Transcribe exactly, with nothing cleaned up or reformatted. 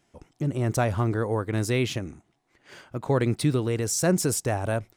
an anti-hunger organization. According to the latest census data,